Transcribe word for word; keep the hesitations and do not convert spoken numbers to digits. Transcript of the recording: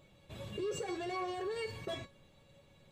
diesel விலை உயர்வு